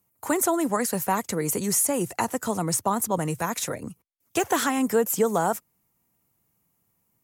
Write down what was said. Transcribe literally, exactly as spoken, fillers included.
Quince only works with factories that use safe, ethical, and responsible manufacturing. Get the high-end goods you'll love